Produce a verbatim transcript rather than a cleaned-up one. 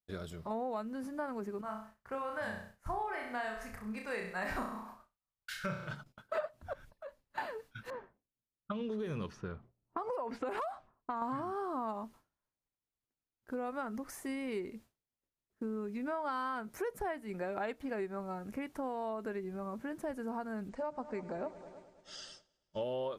아주. 어 완전 신나는 곳이구나. 그러면은 서울에 있나요? 혹시 경기도에 있나요? 한국에는 없어요. 한국에 없어요? 아 그러면 혹시 그 유명한 프랜차이즈인가요? 아이피가 유명한 캐릭터들이 유명한 프랜차이즈에서 하는 테마파크인가요? 어